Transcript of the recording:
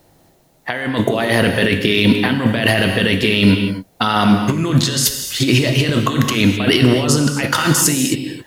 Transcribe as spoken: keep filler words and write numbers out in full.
Harry Maguire had a better game. Amrabat had a better game. Um, Bruno just he, he had a good game, but it wasn't. I can't say